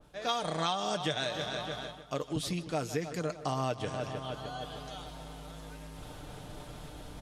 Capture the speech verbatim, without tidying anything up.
का राज है और उसी का जिक्र आज है।